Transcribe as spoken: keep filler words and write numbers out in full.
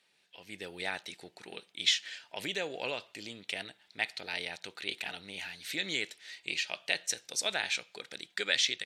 a videójátékokról is. A videó alatti linken megtaláljátok Rékának néhány filmjét, és ha tetszett az adás, akkor pedig kövessétek